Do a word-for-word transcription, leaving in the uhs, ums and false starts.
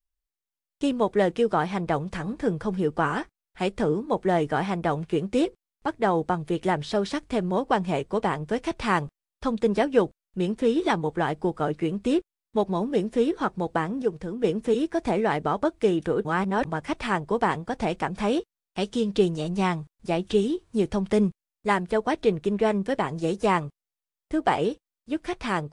Khi một lời kêu gọi hành động thẳng thừng không hiệu quả, hãy thử một lời gọi hành động chuyển tiếp, bắt đầu bằng việc làm sâu sắc thêm mối quan hệ của bạn với khách hàng. Thông tin giáo dục, miễn phí là một loại cuộc gọi chuyển tiếp. Một mẫu miễn phí hoặc một bản dùng thử miễn phí có thể loại bỏ bất kỳ rủi ro nói mà khách hàng của bạn có thể cảm thấy. Hãy kiên trì nhẹ nhàng, giải trí, nhiều thông tin, làm cho quá trình kinh doanh với bạn dễ dàng. Thứ bảy, giúp khách hàng